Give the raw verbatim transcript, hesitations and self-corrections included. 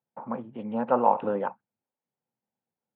ออกมาอีกอย่างเงี้ยตลอดเลยอะ